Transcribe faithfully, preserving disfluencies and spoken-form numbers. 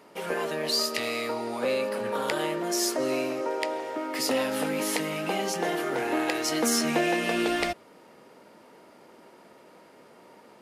I'd rather stay awake when I'm asleep, 'cause everything is never as it seems.